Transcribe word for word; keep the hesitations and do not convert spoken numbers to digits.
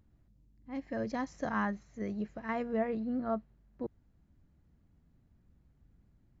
I feel just as if I were in a book.